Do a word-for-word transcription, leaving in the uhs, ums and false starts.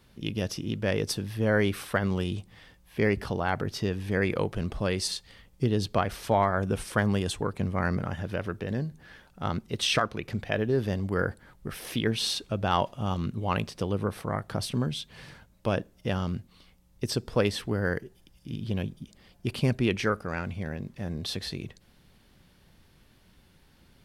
You get to eBay, it's a very friendly, very collaborative, very open place. It is by far the friendliest work environment I have ever been in. Um, it's sharply competitive, and we're we're fierce about um, wanting to deliver for our customers. But um, it's a place where you know you can't be a jerk around here and, and succeed.